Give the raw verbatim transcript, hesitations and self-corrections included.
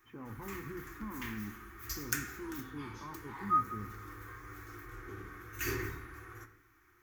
shall hold his tongue till he sees his opportunity.